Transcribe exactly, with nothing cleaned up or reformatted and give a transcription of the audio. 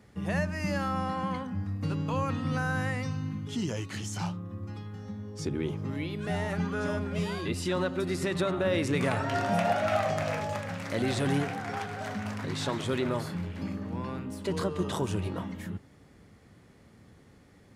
Heavy on the borderline. Qui a écrit ça? C'est lui. Et si on applaudissait Joan Baez, les gars? Elle est jolie. Elle chante joliment. Peut-être un peu trop joliment.